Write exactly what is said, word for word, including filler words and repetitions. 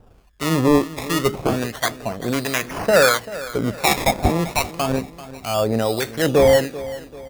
en route to the cloning checkpoint. We need to make sure that you pass that cloning checkpoint, uh, you know, with your bid,